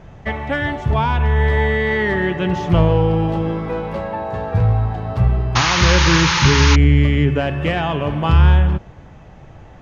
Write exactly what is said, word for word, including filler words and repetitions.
It turns whiter than snow. I'll never see that gal of mine.